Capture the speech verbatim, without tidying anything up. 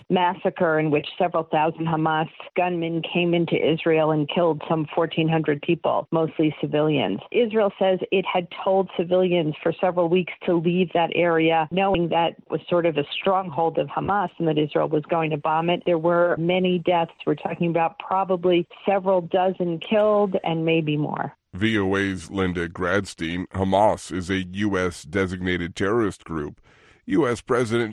massacre in which several thousand Hamas gunmen came into Israel and killed some fourteen hundred people, mostly civilians. Israel says it had told civilians for several weeks to leave that area, knowing that was sort of a stronghold of Hamas and that Israel was going to bomb it. There were many deaths. We're talking about probably several dozen killed and maybe more. V O A's Linda Gradstein. Hamas is a U S designated terrorist group. U S President